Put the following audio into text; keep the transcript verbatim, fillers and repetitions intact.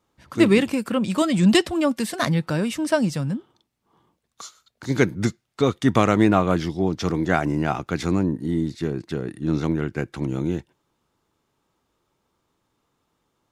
근데 그, 왜 이렇게 그럼 이거는 윤 대통령 뜻은 아닐까요? 흉상 이전은? 그러니까 늦깎이 바람이 나가지고 저런 게 아니냐. 아까 저는 이 저 저 윤석열 대통령이